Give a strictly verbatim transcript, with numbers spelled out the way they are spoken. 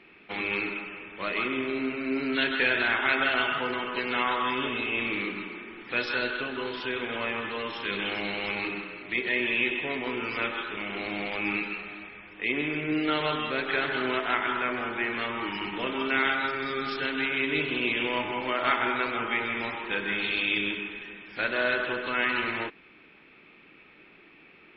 وإنك لعلى خلق عظيم فستبصر ويبصرون بأيكم المفتون إن ربك هو أعلم بمن ضل عن سبيله وهو أعلم بالمهتدين فلا تطع